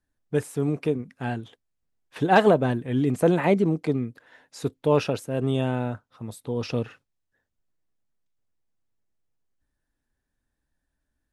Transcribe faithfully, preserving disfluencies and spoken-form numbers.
بس ممكن اقل. في الاغلب اقل. الانسان العادي ممكن ستاشر ثانية، خمستاشر.